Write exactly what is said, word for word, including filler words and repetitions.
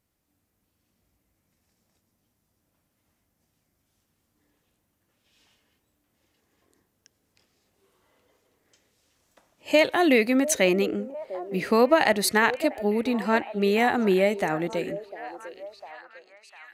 Held og lykke med træningen. Vi håber, at du snart kan bruge din hånd mere og mere i dagligdagen.